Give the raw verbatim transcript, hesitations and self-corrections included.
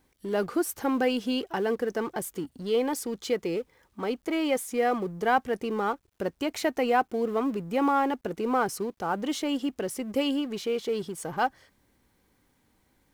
लघुस्तम्भैः अलङ्कृतम् अस्ति, येन सूच्यते मैत्रेयस्य मुद्राप्रतिमा प्रत्यक्षतया पूर्वं विद्यमानप्रतिमासु तादृशैः प्रसिद्धैः विशेषैः सह